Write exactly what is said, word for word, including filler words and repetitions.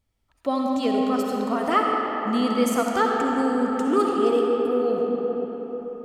पङ्क्तिहरू प्रस्तुत गर्दा निर्देशक त टुलुटुलु हेरेको।